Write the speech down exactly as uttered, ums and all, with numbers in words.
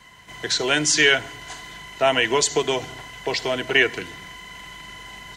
Ekscelencije, dame i gospodo, poštovani prijatelji.